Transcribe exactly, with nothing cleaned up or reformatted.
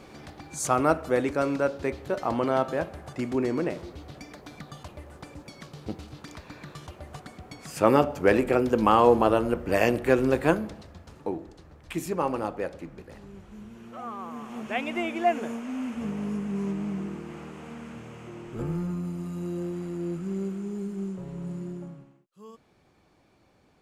සනත් වැලිකන්දත් එක්ක අමනාපයක් තිබුණෙම නැහැ. සනත් වැලිකන්ද මාව මරන්න ප්ලෑන් කරනකන් ඔව් කිසිම අමනාපයක් තිබ්බේ නැහැ. ආ දැන් ඉතින් ඉගිලන්න.